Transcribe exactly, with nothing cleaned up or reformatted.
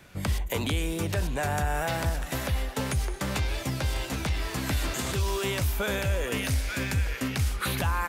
en jede nacht. So ihr Vögel, stark